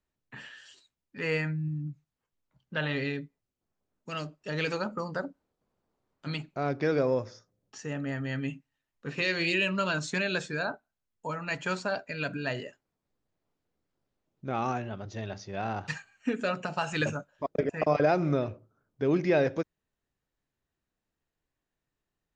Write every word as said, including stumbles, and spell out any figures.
Eh, dale, eh, bueno, ¿a qué le toca preguntar? A mí. Ah, creo que a vos. Sí, a mí, a mí, a mí. ¿Prefiere vivir en una mansión en la ciudad o en una choza en la playa? No, en una mansión en la ciudad. Esa no está fácil esa. ¿De qué Sí. estaba hablando? De última, después